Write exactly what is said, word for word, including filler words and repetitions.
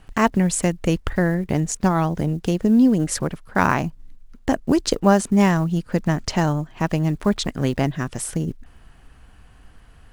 Abner said they purred and snarled and gave a mewing sort of cry, but which it was now he could not tell, having unfortunately been half asleep.